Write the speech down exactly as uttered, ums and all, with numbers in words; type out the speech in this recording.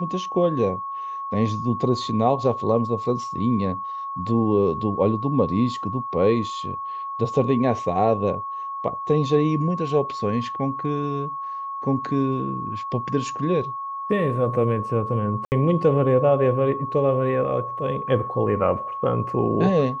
muita escolha. Tens do tradicional, já falámos da francesinha, do, eh, do, olha, do marisco, do peixe, da sardinha assada. Pá, tens aí muitas opções com que, com que para poder escolher. Sim, exatamente, exatamente. Tem muita variedade e, a vari- e toda a variedade que tem é de qualidade. Portanto, É,